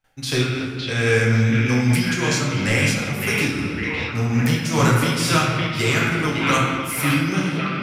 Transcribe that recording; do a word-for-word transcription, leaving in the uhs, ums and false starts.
til øh, nogle videoer, som NASA har frigivet. Nogle videoer, der viser jagerpiloter filme